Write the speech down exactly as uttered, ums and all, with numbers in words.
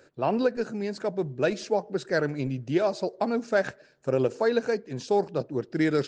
Landelike gemeenskappe bly swak beskerm en die D A sal aanhou veg vir hulle veiligheid en sorg dat oortreders